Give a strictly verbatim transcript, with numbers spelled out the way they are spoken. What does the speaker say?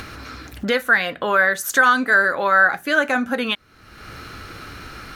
different or stronger, or I feel like I'm putting in